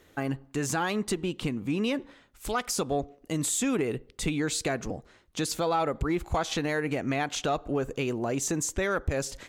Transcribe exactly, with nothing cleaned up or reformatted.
designed to be convenient, flexible, and suited to your schedule. Just fill out a brief questionnaire to get matched up with a licensed therapist